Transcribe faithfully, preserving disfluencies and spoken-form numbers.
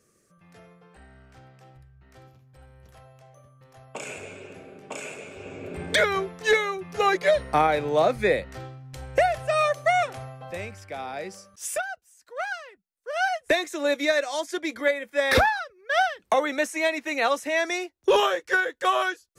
Do you like it? I love it. It's our fun. Thanks, guys. Subscribe, friends. Thanks, Olivia. It'd also be great if they comment. Are we missing anything else, Hammy? Like it, guys.